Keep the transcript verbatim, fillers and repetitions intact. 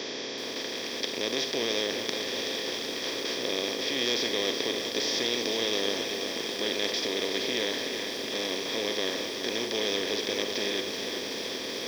Now this boiler, uh, a few years ago I put the same boiler right next to it over here. Um, however, the new boiler has been updated